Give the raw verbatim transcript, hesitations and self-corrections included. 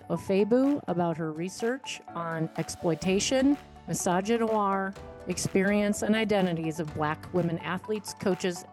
Ofebu about her research on exploitation, misogynoir, experience, and identities of Black women athletes, coaches,